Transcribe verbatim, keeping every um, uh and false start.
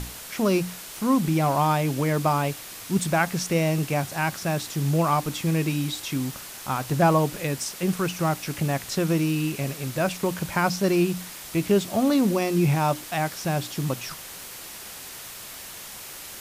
Actually, through B R I, whereby Uzbekistan gets access to more opportunities to uh, develop its infrastructure connectivity and industrial capacity, because only when you have access to mature